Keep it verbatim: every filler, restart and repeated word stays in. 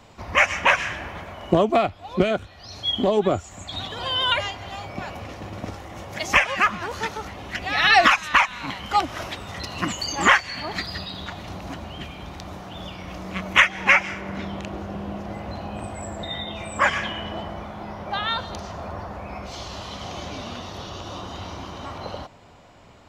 Lopen, weg, lopen. Juist. Kom.